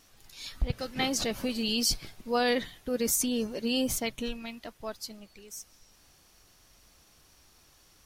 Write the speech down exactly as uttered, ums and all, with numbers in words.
Recognized refugees were to receive resettlement opportunities.